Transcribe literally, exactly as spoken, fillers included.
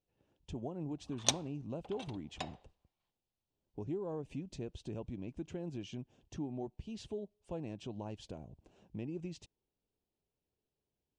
to one in which there's money left over each month? Well, here are a few tips to help you make the transition to a more peaceful financial lifestyle. Many of these tips